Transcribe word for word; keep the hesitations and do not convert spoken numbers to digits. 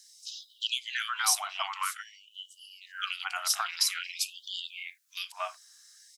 You never know when someone might be from another part of the series will love.